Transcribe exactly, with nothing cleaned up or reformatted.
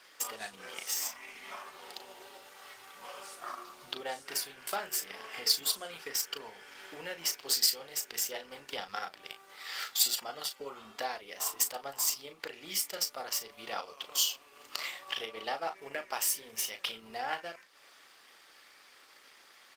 de la niñez. Durante su infancia, Jesús manifestó una disposición especialmente amable. Sus manos voluntarias estaban siempre listas para servir a otros. Revelaba una paciencia que nada